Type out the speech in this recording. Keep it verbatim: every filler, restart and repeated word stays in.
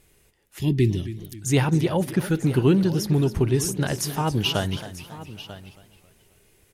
Frau Binder, Sie haben die aufgeführten Gründe des Monopolisten als fadenscheinig.